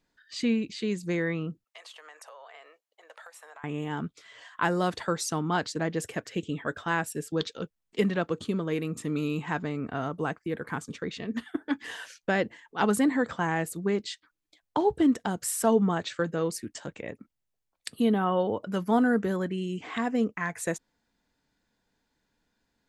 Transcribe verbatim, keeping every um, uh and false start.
She she's very instrumental in in the person that I am. I loved her so much that I just kept taking her classes, which uh, ended up accumulating to me having a Black theater concentration. But I was in her class, which opened up so much for those who took it. You know, the vulnerability, having access